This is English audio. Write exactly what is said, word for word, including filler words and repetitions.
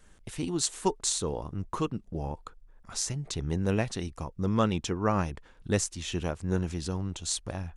If he was footsore and couldn't walk, I sent him in the letter he got the money to ride, lest he should have none of his own to spare.